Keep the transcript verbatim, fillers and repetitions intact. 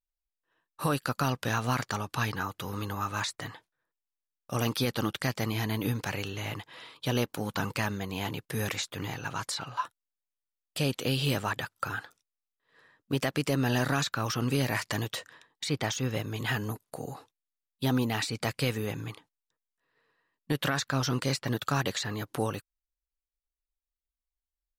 Hoikka kalpea vartalo painautuu minua vasten. Olen kietonut käteni hänen ympärilleen ja lepuutan kämmeniäni pyöristyneellä vatsalla. Kate ei hievahdakaan. Mitä pitemmälle raskaus on vierähtänyt, sitä syvemmin hän nukkuu. Ja minä sitä kevyemmin. Nyt raskaus on kestänyt kahdeksan ja puoli